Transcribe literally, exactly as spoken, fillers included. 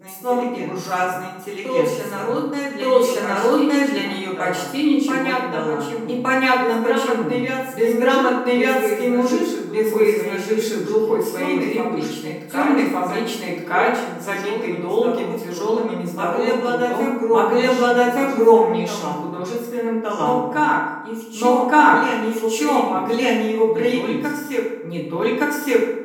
буржуазный интеллигент. Толщенародная для, Толщенародная для нее почти ничего понятно, не дала. Почему. И понятно, почему. Безграмотный вятский мужик, живший в глухой своей тряпичной ткани, фабричной ткач, забитый долгим, тяжелыми, незнакомым могли обладать огромнейшим художественным талантом. Но как? И в чем? Но как? И в чем могли они его проявить? Не только всех. Не только всех.